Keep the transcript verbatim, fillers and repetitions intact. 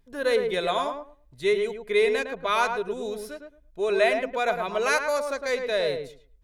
रहि गेलहुँ जे यूक्रेनक बाद रूस पोलैंड पर हमला कऽ सकैत अछि।